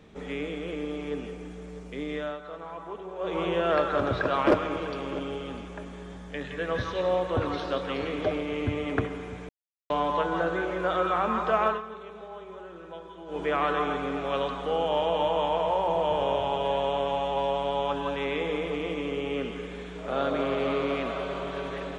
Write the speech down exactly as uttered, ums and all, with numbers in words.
إياك نعبد وإياك نستعين اهدنا الصراط المستقيم صراط الذين أنعمت عليهم غير المغضوب عليهم ولا الضالين آمين.